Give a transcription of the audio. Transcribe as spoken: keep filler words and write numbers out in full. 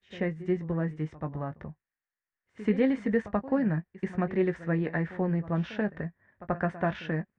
часть здесь была здесь по блату. Сидели себе спокойно и смотрели в свои айфоны и планшеты, пока старшие